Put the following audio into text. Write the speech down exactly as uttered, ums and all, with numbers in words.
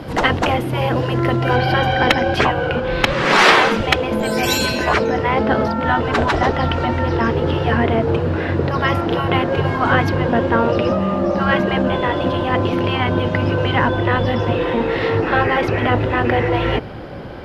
आप कैसे हैं? उम्मीद करते हो आप स्वस्थ और अच्छे होंगे। आज मैंने से पहले जो ब्लॉग बनाया था उस ब्लॉग में बोला था कि मैं अपने नानी के यहाँ रहती हूँ। तो गाइस क्यों रहती हूँ वो आज मैं बताऊँगी। तो गाइस मैं अपने नानी के यहाँ इसलिए रहती हूँ क्योंकि मेरा अपना घर नहीं है। हाँ गाइस मेरा अपना घर नहीं है।